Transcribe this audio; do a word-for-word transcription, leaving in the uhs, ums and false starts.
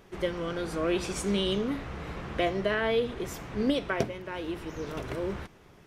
The Monosaurus is named Bandai. It's made by Bandai if you do not know.